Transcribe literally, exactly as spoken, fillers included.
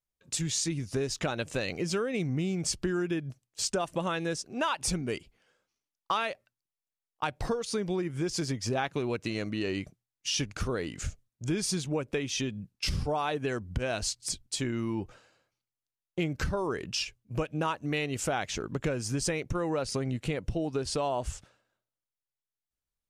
to see this kind of thing. Is there any mean-spirited stuff behind this? Not to me. I I personally believe this is exactly what the N B A should crave. This is what they should try their best to encourage, but not manufacture, because this ain't pro wrestling. You can't pull this off